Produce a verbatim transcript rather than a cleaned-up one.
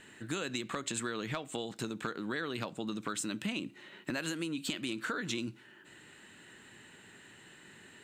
good, the approach is rarely helpful to the per rarely helpful to the person in pain. And that doesn't mean you can't be encouraging,